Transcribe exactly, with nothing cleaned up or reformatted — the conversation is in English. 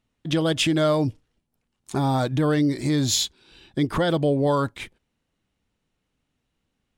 Giollecchino, uh, during his incredible work